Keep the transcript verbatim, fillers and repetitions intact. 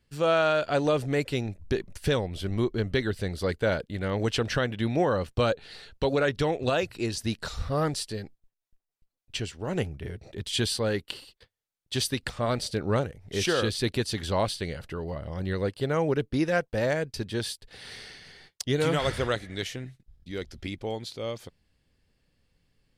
Uh, I love making b- films and, mo- and bigger things like that, you know, which I'm trying to do more of. But but what I don't like is the constant just running, dude. It's just like just the constant running. It's sure. just it gets exhausting after a while, and you're like, you know, would it be that bad to just, you know? Do you not like the recognition? Do you like the people and stuff?